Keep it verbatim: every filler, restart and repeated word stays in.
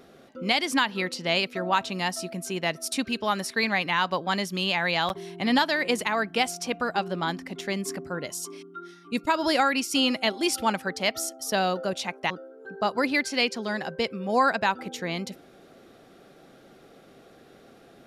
Ned is not here today. If you're watching us, you can see that it's two people on the screen right now, but one is me, Ariel, and another is our guest tipper of the month, Katrin Skapertis. You've probably already seen at least one of her tips, so go check that. But we're here today to learn a bit more about Katrin.